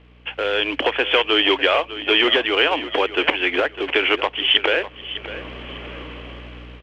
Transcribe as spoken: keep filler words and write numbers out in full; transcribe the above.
Euh, une professeure de yoga, de yoga du rire, pour être plus exact, auquel je participais.